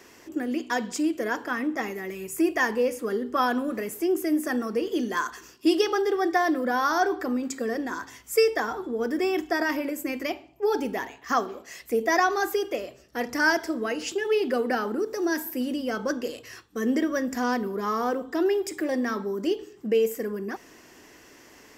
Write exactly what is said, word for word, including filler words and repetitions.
ನಲ್ಲಿ ಅಜ್ಜಿ ತರ ಕಾಣ್ತಾ ಇದ್ದಾಳೆ. ಸೀತಾಗೆ ಸ್ವಲ್ಪನೂ ಡ್ರೆಸ್ಸಿಂಗ್ ಸೆನ್ಸ್ ಅನ್ನೋದೇ ಇಲ್ಲ. ಹೀಗೆ ಬಂದಿರುವಂತಹ ನೂರಾರು ಕಮೆಂಟ್ಗಳನ್ನು ಸೀತಾ ಓದದೇ ಇರ್ತಾರ ಹೇಳಿ ಸ್ನೇಹಿತರೆ? ಓದಿದ್ದಾರೆ. ಹೌದು, ಸೀತಾರಾಮ ಸೀತೆ ಅರ್ಥಾತ್ ವೈಷ್ಣವಿ ಗೌಡ ಅವರು ತಮ್ಮ ಸೀರೆಯ ಬಗ್ಗೆ ಬಂದಿರುವಂತಹ ನೂರಾರು ಕಮೆಂಟ್ಗಳನ್ನು ಓದಿ ಬೇಸರವನ್ನು